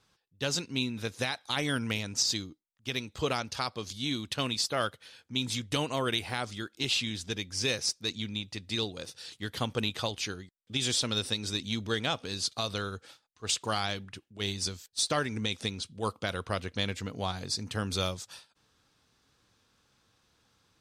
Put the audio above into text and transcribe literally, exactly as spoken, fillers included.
doesn't mean that that Iron Man suit getting put on top of you, Tony Stark, means you don't already have your issues that exist that you need to deal with, your company culture. These are some of the things that you bring up as other prescribed ways of starting to make things work better project management wise in terms of